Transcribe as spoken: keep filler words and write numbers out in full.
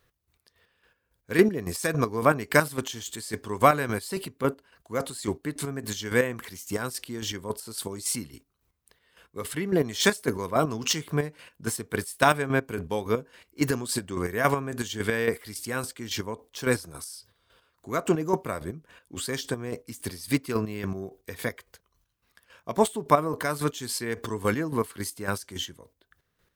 Римляни седма глава ни казва, че ще се проваляме всеки път, когато се опитваме да живеем християнския живот със свои сили. В Римляни шеста глава научихме да се представяме пред Бога и да му се доверяваме да живее християнския живот чрез нас. Когато не го правим, усещаме изтрезвителния му ефект. Апостол Павел казва, че се е провалил в християнския живот.